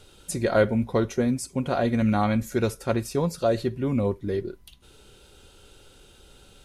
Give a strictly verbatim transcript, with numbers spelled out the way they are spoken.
Das einzige Album Coltranes unter eigenem Namen für das traditionsreiche Blue Note Label.